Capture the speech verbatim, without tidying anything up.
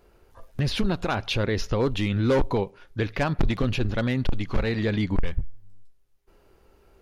Nessuna traccia resta oggi in loco del campo di concentramento di Coreglia Ligure.